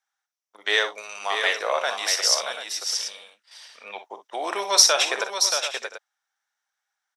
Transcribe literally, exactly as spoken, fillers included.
ver alguma ver melhora alguma nisso, melhora assim, nisso assim, no futuro? Ou você acha que é você acha que é